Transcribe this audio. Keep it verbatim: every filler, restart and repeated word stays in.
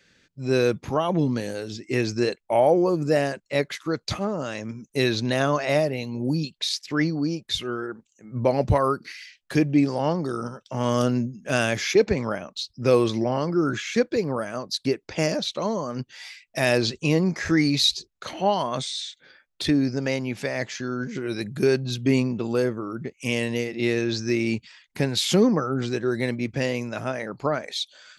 The problem is, is that all of that extra time is now adding weeks, three weeks or ballpark, could be longer on uh, shipping routes. Those longer shipping routes get passed on as increased costs to the manufacturers or the goods being delivered. And it is the consumers that are going to be paying the higher price.